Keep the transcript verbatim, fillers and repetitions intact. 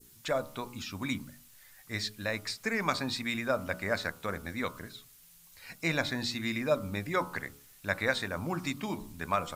chato y sublime. Es la extrema sensibilidad la que hace actores mediocres, es la sensibilidad mediocre la que hace la multitud de malos